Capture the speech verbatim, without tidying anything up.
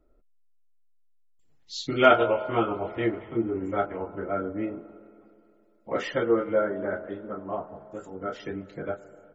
بسم الله الرحمن الرحيم. الحمد لله رب العالمين، وأشهد أن لا إله إلا الله وحده لا شريك له،